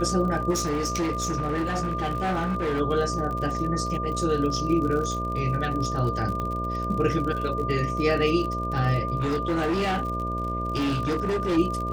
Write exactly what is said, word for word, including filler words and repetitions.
pasa una cosa, y es que sus novelas me encantaban, pero luego las adaptaciones que han hecho de los libros eh, no me han gustado tanto. Por ejemplo, lo que te decía de It, eh, yo todavía, y yo creo que It